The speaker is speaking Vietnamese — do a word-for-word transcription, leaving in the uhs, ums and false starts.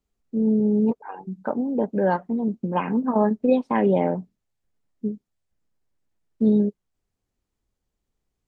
Ừ, nhưng mà cũng được được nhưng mà rảnh thôi chứ biết sao giờ. Ừ. Ừ.